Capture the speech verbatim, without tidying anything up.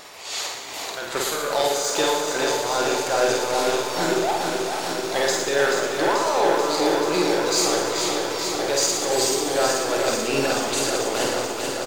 I prefer all skills and embodied guys I guess there's like, wow, what do you want to sign? I guess those guys are like a Nina.